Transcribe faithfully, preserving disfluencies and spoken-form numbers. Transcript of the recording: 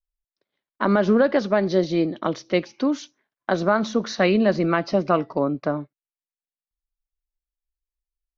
A mesura que es van llegint els textos, es van succeint les imatges del conte.